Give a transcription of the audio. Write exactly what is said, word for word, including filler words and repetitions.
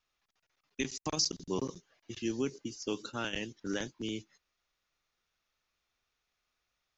If possible, if you would be so kind to lend me